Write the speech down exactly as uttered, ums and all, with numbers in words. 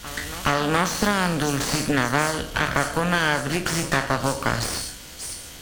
El nostre endolcit Nadal arracona abrics i tapaboques.